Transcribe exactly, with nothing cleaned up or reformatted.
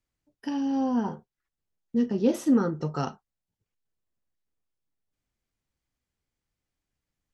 か、なんかイエスマンとか、